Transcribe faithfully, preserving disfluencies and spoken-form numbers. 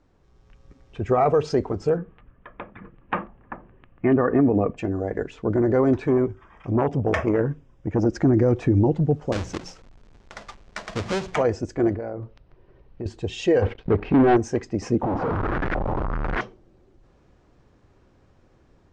to drive our sequencer and our envelope generators. We're going to go into a multiple here because it's going to go to multiple places. The first place it's going to go is to shift the Q nine sixty sequencer.